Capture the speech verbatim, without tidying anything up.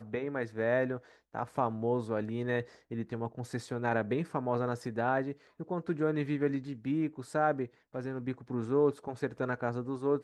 bem mais velho, tá famoso ali, né? Ele tem uma concessionária bem famosa na cidade, enquanto o Johnny vive ali de bico, sabe? Fazendo bico pros outros, consertando a casa dos outros.